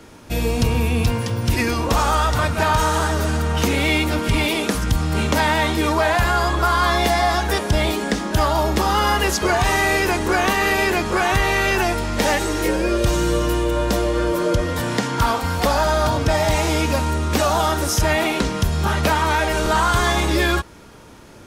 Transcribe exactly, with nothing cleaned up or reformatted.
You are my God, King of kings, Emmanuel, my everything. No one is greater, greater, greater than you. Alpha, Omega, you're the same, my God.